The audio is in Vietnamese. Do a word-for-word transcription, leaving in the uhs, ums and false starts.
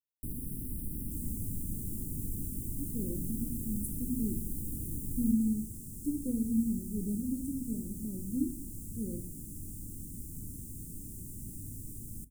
Của Epoch Times tiếng Việt. Hôm nay, chúng tôi hân hạnh gửi đến quý thính giả bài viết của